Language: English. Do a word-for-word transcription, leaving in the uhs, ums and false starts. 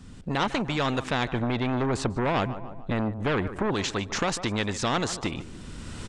Nothing beyond the fact of meeting Louis abroad, and very foolishly trusting in his honesty.